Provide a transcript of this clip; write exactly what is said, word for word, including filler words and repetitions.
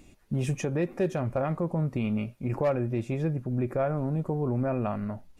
Gli succedette Gianfranco Contini, il quale decise di pubblicare un unico volume all'anno.